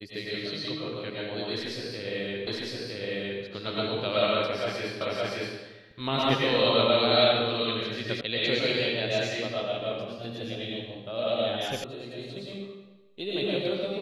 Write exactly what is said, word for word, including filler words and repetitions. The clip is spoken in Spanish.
PlayStation cinco, porque como dices, eh, dices eh, con una computadora para haces, para haces más que todo lograr todo lo que necesitas. El hecho de que ya se va a dar la potencia de la computadora, y dime, ¿qué otro